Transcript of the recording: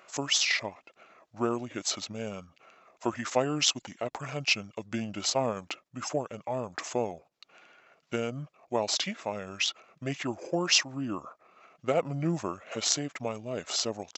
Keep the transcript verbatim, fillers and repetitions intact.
first shot rarely hits his man, for he fires with the apprehension of being disarmed before an armed foe. Then, whilst he fires, make your horse rear. That maneuver has saved my life several